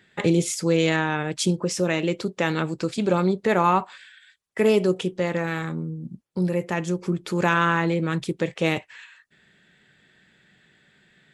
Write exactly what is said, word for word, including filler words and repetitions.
e le sue uh, cinque sorelle, tutte hanno avuto fibromi, però credo che per um, un retaggio culturale, ma anche perché